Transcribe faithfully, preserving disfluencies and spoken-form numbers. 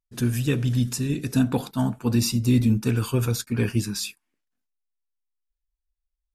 Cette viabilité est importante pour décider d'une telle revascularisation.